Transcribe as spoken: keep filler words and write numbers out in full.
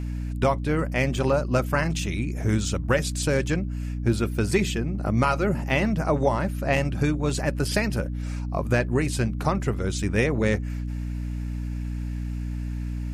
Doctor Angela LaFranchi, who's a breast surgeon, who's a physician, a mother and a wife, and who was at the centre of that recent controversy there where